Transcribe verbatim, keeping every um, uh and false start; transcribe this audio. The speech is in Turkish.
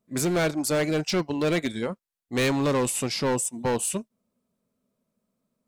Bizim verdiğimiz vergilerin çoğu bunlara gidiyor. Memurlar olsun, şu olsun, bu olsun.